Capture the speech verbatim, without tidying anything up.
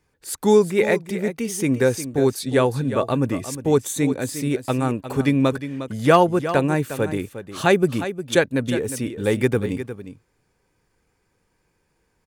ꯁ꯭ꯀꯨꯜꯒꯤ ꯑꯦꯛꯇꯤꯚꯤꯇꯤꯁꯤꯡꯗ ꯁ꯭ꯄꯣꯔꯠꯁ ꯌꯥꯎꯍꯟꯕ ꯑꯃꯗꯤ ꯁ꯭ꯄꯣꯔꯠꯁꯤꯡ ꯑꯁꯤ ꯑꯉꯥꯡ ꯈꯨꯗꯤꯡꯃꯛ ꯌꯥꯎꯕ ꯇꯉꯥꯏ ꯐꯗꯦ ꯍꯥꯏꯕꯒꯤ ꯆꯠꯅꯕꯤ ꯑꯁꯤ ꯂꯩꯒꯗꯕꯅꯤ꯫